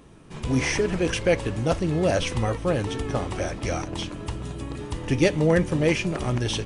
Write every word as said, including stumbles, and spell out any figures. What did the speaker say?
We should have expected nothing less from our friends at Compat Yachts. To get more information on this